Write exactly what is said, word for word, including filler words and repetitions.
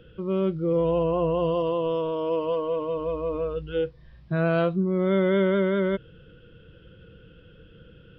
of God, have mercy.